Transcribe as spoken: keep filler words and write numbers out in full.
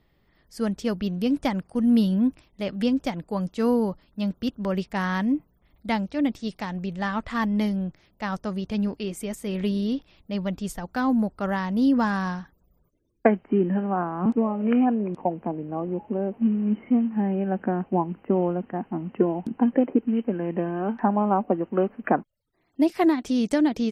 ส่วนเที่ยวบินเวียงจันทน์คุนหมิงและเวียงจันทน์กวางโจวยังปิดบริการดังเจ้าหน้าที่การบินลาวท่านหนึ่งกล่าวต่อวิทยุเอเชียเสรีในวันที่ยี่สิบเก้ามกราคมนี้ว่าไปจีนหั่นว่าช่วงนี้หั่นของการบินลาวยกเลิกมีเซี่ยงไฮ้แล้วก็หวังโจวแล้วก็หางโจวตั้งแต่ทริปนี้ไปเลยเด้อทางมาลาวก็ยกเลิกคือกันในขณะที่เจ้าหน้าที่